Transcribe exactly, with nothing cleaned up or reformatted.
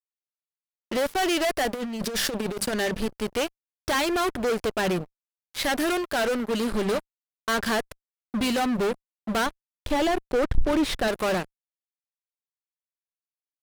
রেফারিরা তাদের নিজস্ব বিবেচনার ভিত্তিতে টাইম আউট বলতে পারেন। সাধারণ কারণগুলি হল আঘাত, বিলম্ব বা খেলার কোর্ট পরিষ্কার করা।